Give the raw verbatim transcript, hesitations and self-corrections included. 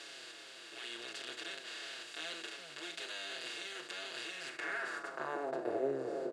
why you want to look at it. And we're going to hear about his